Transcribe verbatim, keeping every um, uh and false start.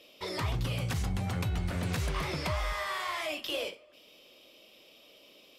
Like it. I like it.